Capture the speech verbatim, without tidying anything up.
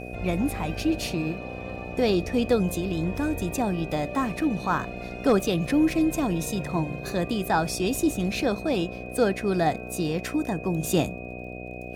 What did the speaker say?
人才支持，对推动吉林高级教育的大众化、构建终身教育系统和缔造学习型社会做出了杰出的贡献。